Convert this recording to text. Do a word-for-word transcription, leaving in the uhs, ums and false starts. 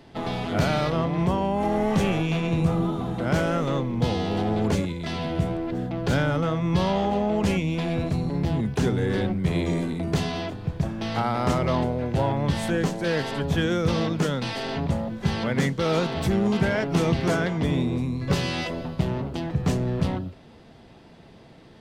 Alimony, alimony, alimony, killing me. I don't want six extra children when ain't but two that look like me.